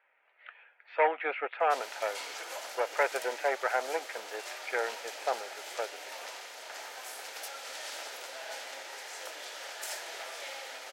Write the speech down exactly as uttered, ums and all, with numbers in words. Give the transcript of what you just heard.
Soldiers' Retirement Home, where President Abraham Lincoln lived during his summers as president.